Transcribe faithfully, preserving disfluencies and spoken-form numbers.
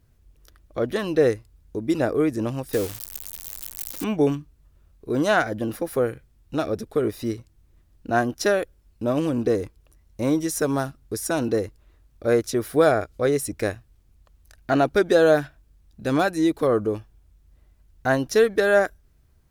Odwen dɛ obi na oridi no ho fɛw. Mbom, onyaa adwen fofor na ɔdze kɔr fie. Na nkyɛr na ohun dɛ enyigyesɛm a osiandɛ ɔyɛ kyerɛwfua a ɔyɛ sika. Anapa biara, dɛm ade yi kɔr do. Ankyɛr biara